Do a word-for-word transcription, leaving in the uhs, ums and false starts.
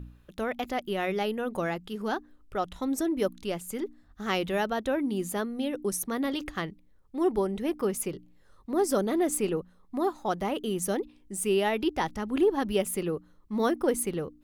ভাৰতৰ এটা এয়াৰলাইনৰ গৰাকী হোৱা প্ৰথমজন ব্যক্তি আছিল হায়দৰাবাদৰ নিজাম মিৰ ওছমান আলী খান, মোৰ বন্ধুৱে কৈছিল। মই জনা নাছিলো। মই সদায় এইজন জে আৰ ডি টাটা বুলিয়েই ভাবি আছিলো, মই কৈছিলোঁ।